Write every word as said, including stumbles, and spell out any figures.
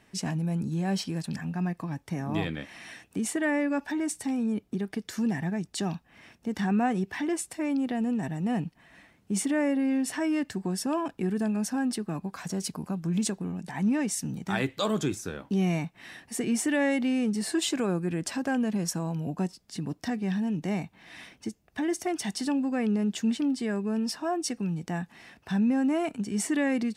그렇지 않으면 이해하시기가 좀 난감할 것 같아요. 네네. 이스라엘과 팔레스타인이 이렇게 두 나라가 있죠. 근데 다만 이 팔레스타인이라는 나라는 이스라엘을 사이에 두고서 요르단강 서안지구하고 가자지구가 물리적으로 나뉘어 있습니다. 아예 떨어져 있어요. 예. 그래서 이스라엘이 이제 수시로 여기를 차단을 해서 뭐 오가지 못하게 하는데 이제 팔레스타인 자치정부가 있는 중심 지역은 서안지구입니다. 반면에 이제 이스라엘이